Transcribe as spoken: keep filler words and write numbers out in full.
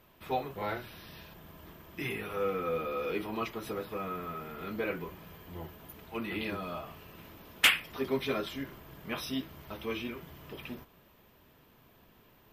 forme. Ouais. Et, euh, et vraiment, je pense que ça va être un, un bel album. Bon. On est euh, très confiant là-dessus. Merci à toi, Gilles, pour tout.